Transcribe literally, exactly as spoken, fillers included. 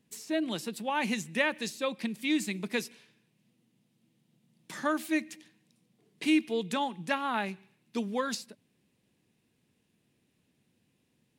sinless. That's why his death is so confusing, because perfect people don't die the worst.